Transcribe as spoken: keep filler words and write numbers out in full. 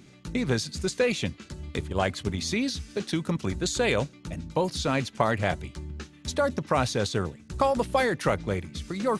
He visits the station. If he likes what he sees, the two complete the sale, and both sides part happy. Start the process early. Call the fire truck ladies for your